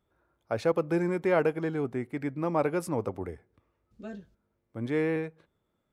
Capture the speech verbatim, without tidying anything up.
अशा पद्धतीने ते अडकलेले होते की तिथनं मार्गच नव्हता पुढे. बरं. म्हणजे